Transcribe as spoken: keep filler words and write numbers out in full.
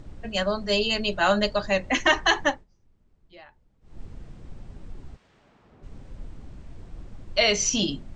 ni a dónde ir, ni para dónde coger. Ya. Eh, sí.